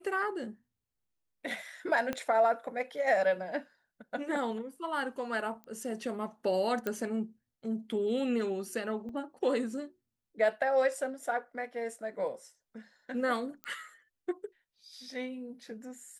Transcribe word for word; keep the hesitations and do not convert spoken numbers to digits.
entrada. Mas não te falaram como é que era, né? Não, não me falaram como era, se tinha uma porta, se era um, um túnel, se era alguma coisa. E até hoje você não sabe como é que é esse negócio. Não. Gente do